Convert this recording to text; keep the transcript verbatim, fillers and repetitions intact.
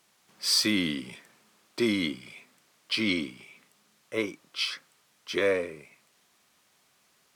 C, D, G, H, J.